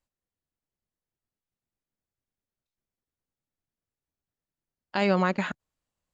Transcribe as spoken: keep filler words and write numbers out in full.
ايوه معاكي حق.